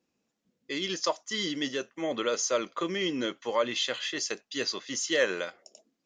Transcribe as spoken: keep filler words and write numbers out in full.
Et il sortit immédiatement de la salle commune pour aller chercher cette pièce officielle.